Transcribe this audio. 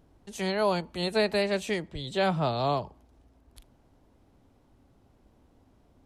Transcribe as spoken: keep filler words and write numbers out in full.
觉得我别再待下去比较好。